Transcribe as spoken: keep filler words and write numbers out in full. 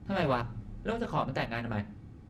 ทำไมวะแล้วจะขอมันแต่งงานทำไม